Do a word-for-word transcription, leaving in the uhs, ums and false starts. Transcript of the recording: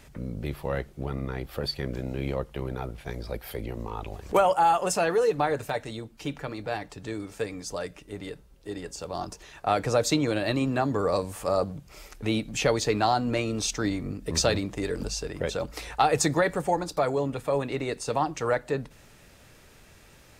before I, when I first came to New York, doing other things like figure modeling. Well, uh, listen, I really admire the fact that you keep coming back to do things like Idiot Idiot Savant, because uh, I've seen you in any number of uh, the, shall we say, non-mainstream, exciting mm-hmm. theater in the city. Great. So uh, it's a great performance by Willem Dafoe in Idiot Savant, directed